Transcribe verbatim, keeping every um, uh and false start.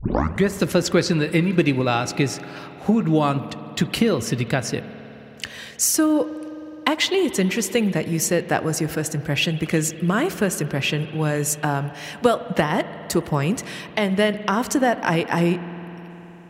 I guess the first question that anybody will ask is, who would want to kill Siti Kassim? So, actually, it's interesting that you said that was your first impression, because my first impression was, um, well, that, to a point. And then after that, I, I